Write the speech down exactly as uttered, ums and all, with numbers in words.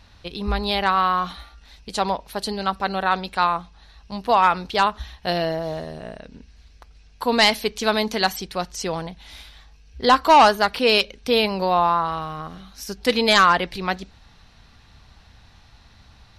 in maniera, diciamo, facendo una panoramica un po' ampia, eh, com'è effettivamente la situazione. La cosa che tengo a sottolineare prima di